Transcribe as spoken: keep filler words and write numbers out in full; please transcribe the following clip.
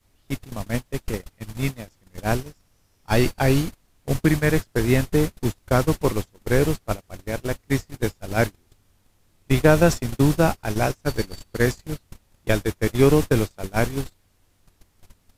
legítimamente que en líneas generales hay ahí un primer expediente buscado por los obreros para paliar la crisis de salarios, ligada sin duda al alza de los precios y al deterioro de los salarios